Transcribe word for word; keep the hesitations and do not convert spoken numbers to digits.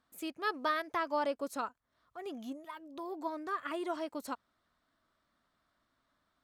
सिटमा बान्ता गरेको छ अनि घिनलाग्दो गन्ध आइरहेको छ।